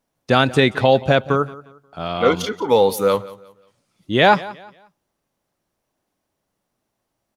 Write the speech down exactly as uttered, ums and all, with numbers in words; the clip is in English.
Dante Culpepper. Um, no Super Bowls, though. Yeah.